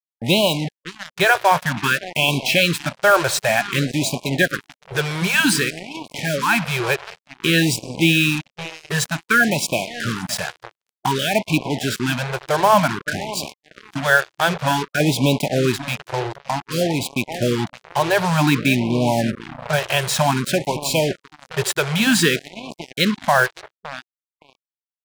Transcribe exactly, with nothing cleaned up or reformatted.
then get up off your butt and change the thermostat and do something different. The music, how I view it, is the is the thermostat concept. A lot of people just live in the thermometer concept, where I'm cold, I was meant to always be cold, I'll always be cold, I'll never really be warm, and so on and so forth. So it's the music, in part,